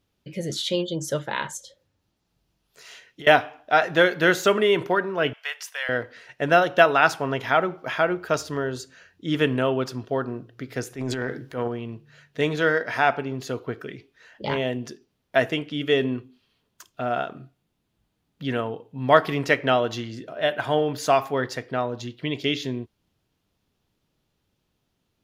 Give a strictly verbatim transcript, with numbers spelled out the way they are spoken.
because it's changing so fast. Yeah, uh, there there's so many important like bits there, and that like that last one, like how do how do customers even know what's important, because things are going, things are happening so quickly. Yeah. And I think even, um, you know, marketing technology, at home software technology, communication